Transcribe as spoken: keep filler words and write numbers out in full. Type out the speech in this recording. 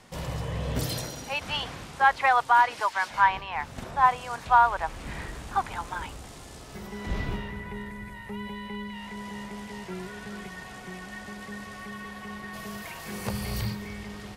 Hey, D. Saw a trail of bodies over in Pioneer. Thought of you and followed them. Hope you don't mind.